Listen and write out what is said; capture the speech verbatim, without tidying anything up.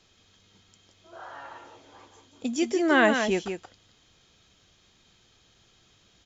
иди ты нафиг